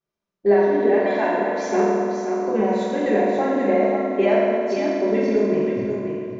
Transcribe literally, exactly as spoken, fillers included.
La rue de l'Amiral Poussin commence rue de la Croix-Muller et aboutit rue Blomet.